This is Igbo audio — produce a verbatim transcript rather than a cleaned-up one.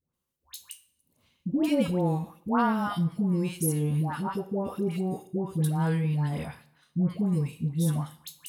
Gịnị bụ aha nkume e sere n'akwụkwọ ego otu narị naira, nkume Zuma?